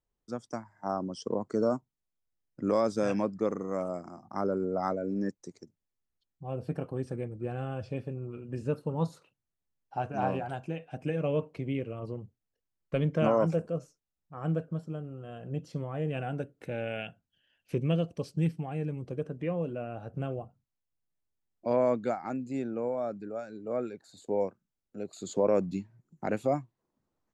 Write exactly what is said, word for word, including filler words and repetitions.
عايز افتح آه، مشروع كده، اللي هو زي آه، متجر آه، على ال... على النت كده. هذا فكرة كويسة جامد. يعني أنا شايف إن بالذات في مصر هت... اه يعني هتلاقي هتلاقي رواج كبير أظن. طب أنت اه ف- عندك أص... عندك مثلا نيتش معين؟ يعني عندك آه، في دماغك تصنيف معين للمنتجات هتبيعه ولا هتنوع؟ اه جا عندي اللي هو دلوقتي اللي هو الاكسسوار الاكسسوارات دي، عارفها.